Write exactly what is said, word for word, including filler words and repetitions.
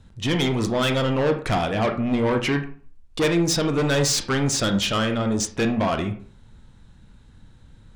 Jimmy was lying on an old cot out in the orchard, getting some of the nice spring sunshine on his thin body.